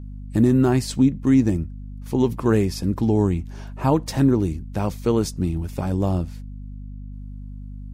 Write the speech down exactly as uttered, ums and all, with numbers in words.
And in thy sweet breathing, full of grace and glory, how tenderly thou fillest me with thy love.